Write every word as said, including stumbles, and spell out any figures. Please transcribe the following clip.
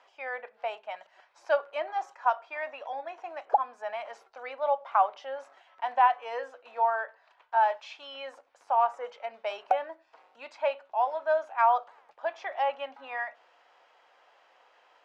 cured bacon. So in this cup here, the only thing that comes in it is three little pouches, and that is your uh, cheese, sausage, and bacon. You take all of those out, put your egg in here,